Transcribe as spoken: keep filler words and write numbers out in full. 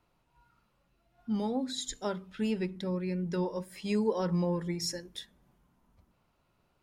Most are pre-Victorian though a few are more recent.